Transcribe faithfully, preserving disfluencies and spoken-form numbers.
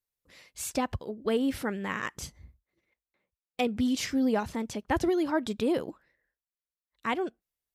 step away from that and be truly authentic, that's really hard to do. I don't